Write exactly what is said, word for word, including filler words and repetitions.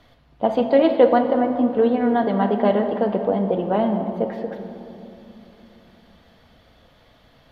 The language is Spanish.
Las historias frecuentemente incluyen una temática erótica que pueden derivar en el sexo explícito.